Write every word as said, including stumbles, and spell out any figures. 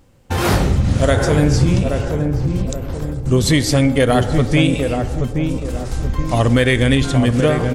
Her Excellency, रूसी संघ के राष्ट्रपति और मेरे घनिष्ठ मित्र